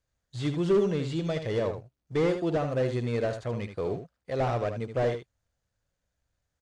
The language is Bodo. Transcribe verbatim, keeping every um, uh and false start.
जिगुजौ नैजि मायथाइयाव बे उदां रायजोनि राजथावनिखौ एलाहाबादनिफ्राय